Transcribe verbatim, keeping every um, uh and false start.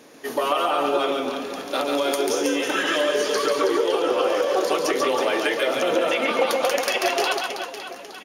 要把幸運幸運是呢個上邊安排所剩落嚟的。